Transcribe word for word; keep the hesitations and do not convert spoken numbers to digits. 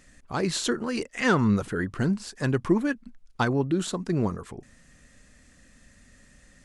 I certainly am the fairy prince, and to prove it, I will do something wonderful.